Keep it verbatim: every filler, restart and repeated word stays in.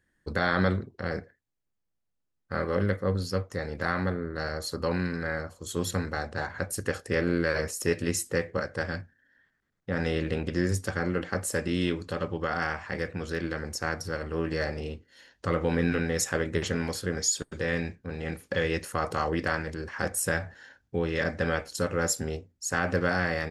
وده عمل آه، أنا بقول لك اه بالظبط، يعني ده عمل آه، صدام، آه، خصوصا بعد حادثة اغتيال آه، ستيرلي ستاك وقتها. يعني الإنجليز استغلوا الحادثة دي وطلبوا بقى حاجات مذلة من سعد زغلول. يعني طلبوا منه إنه يسحب الجيش المصري من السودان، وإنه ينف- يدفع تعويض عن الحادثة، ويقدم اعتذار رسمي. سعد بقى يعني